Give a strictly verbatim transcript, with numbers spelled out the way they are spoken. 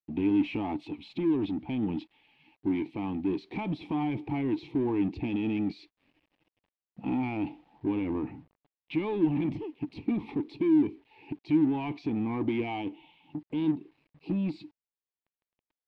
Daily shots of Steelers and Penguins, where you found this. Cubs five, Pirates four in ten innings. Ah, uh, whatever. Joe went two for two with two walks and an R B I, and he's